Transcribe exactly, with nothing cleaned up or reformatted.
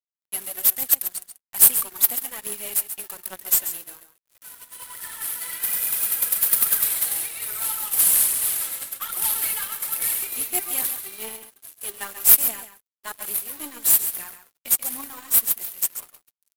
de los textos, así como Esther Benavides en control de sonido. Dice Pierre Brunet que en la Odisea la aparición de Nausicaa es como un oasis de fresco.